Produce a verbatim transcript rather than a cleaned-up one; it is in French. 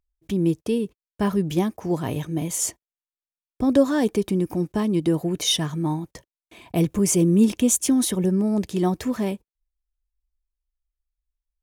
Épiméthée parut bien court à Hermès. Pandora était une compagne de route charmante. Elle posait mille questions sur le monde qui l'entourait.